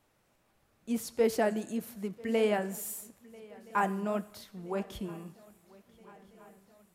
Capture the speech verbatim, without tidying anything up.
especially if the players are not working.